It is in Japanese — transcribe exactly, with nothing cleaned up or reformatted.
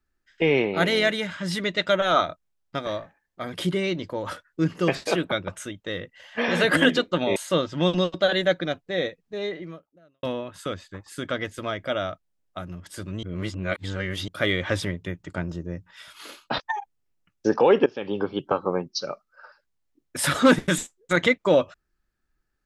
えあれやえ、り始めてから、なんか、あの、綺麗にこう、運動習慣がついて、で、それからいい、ちょっともう、そうです、物足りなくなって、で、今、あの、そうですね、数ヶ月前から、あの、普通のにみんな、よし、通い始めてって感じで。すごいですね、リングフィットアドベンチャー。そうです。結構、